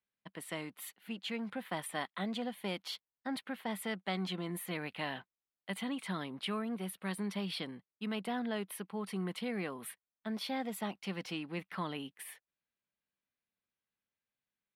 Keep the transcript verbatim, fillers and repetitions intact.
Episodes featuring Professor Angela Fitch and Professor Benjamin Sirica. At any time during this presentation, you may download supporting materials and share this activity with colleagues.